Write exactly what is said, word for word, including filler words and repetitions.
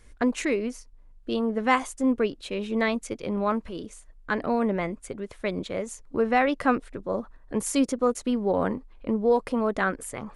Untruths, being the vest and breeches united in one piece and ornamented with fringes, were very comfortable and suitable to be worn in walking or dancing.